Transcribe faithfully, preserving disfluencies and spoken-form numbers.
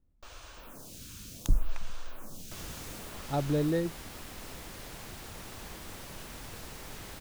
Ablelek